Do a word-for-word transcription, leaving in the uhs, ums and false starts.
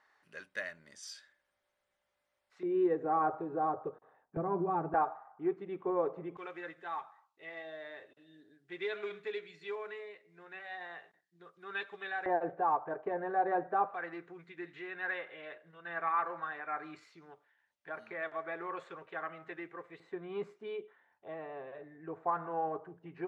del tennis. Sì, esatto, esatto. Però guarda, io ti dico, ti dico la verità, eh, vederlo in televisione non è, no, non è come la realtà, perché nella realtà fare dei punti del genere è, non è raro, ma è rarissimo, perché vabbè, loro sono chiaramente dei professionisti, eh, lo fanno tutti i